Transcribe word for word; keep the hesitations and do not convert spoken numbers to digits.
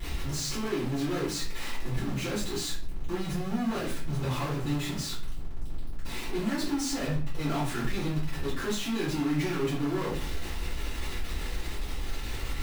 enslaving his race, and through justice, breathe new life into the heart of nations. It has been said, and oft repeated, that Christianity regenerated the world.